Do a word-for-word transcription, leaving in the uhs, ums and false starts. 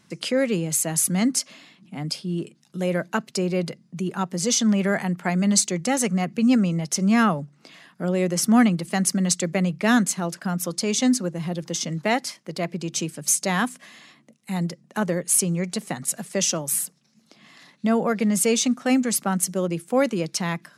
security assessment, and he later updated the opposition leader and Prime Minister-designate Benjamin Netanyahu. Earlier this morning, Defense Minister Benny Gantz held consultations with the head of the Shin Bet, the Deputy Chief of Staff, and other senior defense officials. No organization claimed responsibility for the attack,